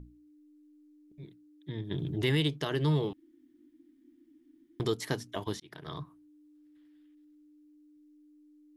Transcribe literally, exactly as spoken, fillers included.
うん、デメリットあるのも、どっちかって言ったら欲しいかな。